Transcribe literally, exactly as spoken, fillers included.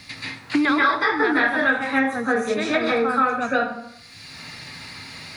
Note that the method of transposition and contra